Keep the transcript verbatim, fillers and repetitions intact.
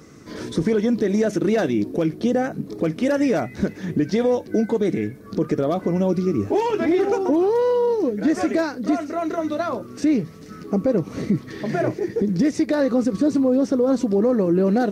Su fiel oyente Elías Riadi, cualquiera, cualquiera diga, le llevo un copete, porque trabajo en una botillería. ¡Oh, te quiero! ¡Oh! Jessica... Ron, Jess... ron, ron, dorado. Sí, Ampero. Ampero. Jessica de Concepción se movió a saludar a su pololo, Leonard,